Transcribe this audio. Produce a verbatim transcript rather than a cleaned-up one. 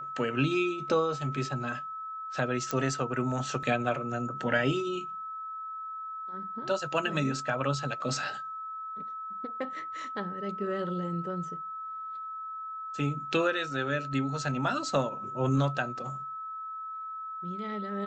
pueblitos, empiezan a saber historias sobre un monstruo que anda rondando por ahí. Ajá. Entonces se pone Bueno, medio escabrosa la cosa. habrá que verla entonces. Sí, ¿tú eres de ver dibujos animados o, o no tanto? Mira, la